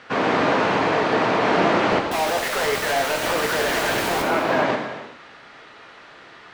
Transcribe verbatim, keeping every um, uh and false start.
Oh, that's great. Uh, that's really great.